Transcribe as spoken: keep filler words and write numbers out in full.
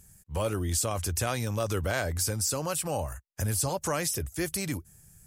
Buttery soft Italian leather bags, and so much more. And it's all priced at fifty to